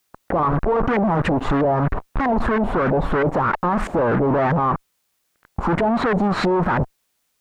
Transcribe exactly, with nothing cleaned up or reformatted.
广播电台主持人，派出所的所长 Arthur， 对不对哈？服装设计师、发